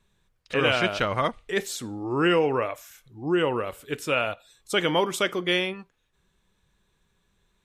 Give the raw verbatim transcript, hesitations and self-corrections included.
Sort of a shit show, huh? It's real rough, real rough. It's a, it's like a motorcycle gang.